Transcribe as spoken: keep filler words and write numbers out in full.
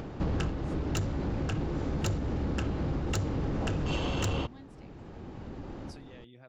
Wednesdays. So yeah, you have